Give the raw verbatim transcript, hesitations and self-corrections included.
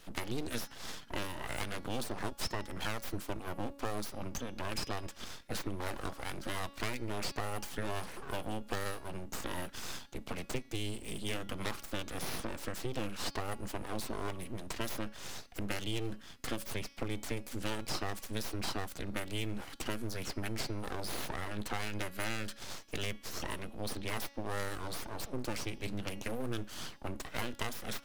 Berlin ist äh, eine große Hauptstadt im Herzen von Europas und äh, Deutschland ist nun mal auch ein sehr prägender Staat für Europa und äh, die Politik, die hier gemacht wird, ist äh, für viele Staaten von außerordentlichem Interesse. In Berlin trifft sich Politik, Wirtschaft, Wissenschaft. In Berlin treffen sich Menschen aus allen Teilen der Welt. Hier lebt eine große Diaspora aus, aus unterschiedlichen Regionen und all das ist